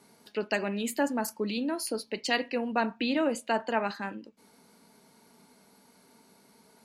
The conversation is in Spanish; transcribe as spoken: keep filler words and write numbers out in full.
los protagonistas masculinos sospechar que un vampiro está trabajando.